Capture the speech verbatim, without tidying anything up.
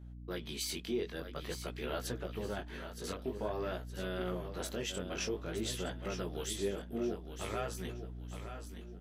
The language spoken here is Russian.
логистики. Это операция, которая закупала э, достаточно большое количество продовольствия у разных